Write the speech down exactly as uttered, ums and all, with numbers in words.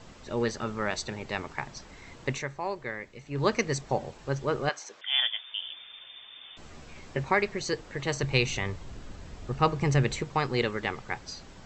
always overestimate Democrats. But Trafalgar, if you look at this poll, let's let, let's the party participation, Republicans have a two-point lead over Democrats.